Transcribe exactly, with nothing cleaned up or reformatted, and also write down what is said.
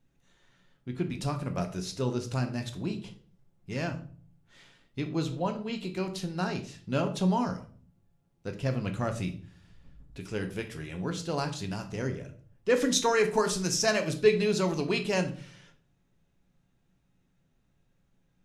We could be talking about this still this time next week. Yeah. It was one week ago tonight, no, tomorrow, that Kevin McCarthy declared victory, and we're still actually not there yet. Different story, of course, in the Senate. It was big news over the weekend.